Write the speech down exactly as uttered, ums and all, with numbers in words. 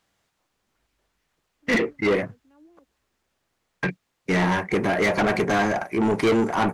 Iya. Ya kita ya karena kita mungkin